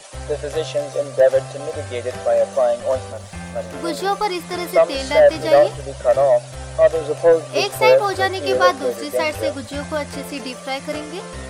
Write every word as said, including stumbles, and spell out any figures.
The physicians endeavored to mitigate it by applying ointment. बुशियों पर इस तरह से तेल डालते जाइए। एक साइड हो जाने के बाद दूसरी साइड से गुजियों को अच्छे से डीप फ्राई करेंगे।